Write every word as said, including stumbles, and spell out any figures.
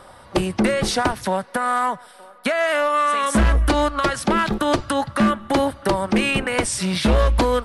Me deixa fortão, yeah, eu amo. Sem santo nós mato do campo, domina esse jogo.